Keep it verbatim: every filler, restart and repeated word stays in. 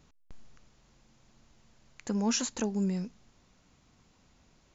ты можешь остроумие